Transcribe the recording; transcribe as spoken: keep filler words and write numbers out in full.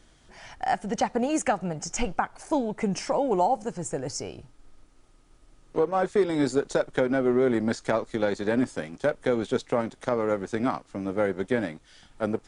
uh, for the Japanese government to take back full control of the facility? Well, my feeling is that TEPCO never really miscalculated anything. TEPCO was just trying to cover everything up from the very beginning. And the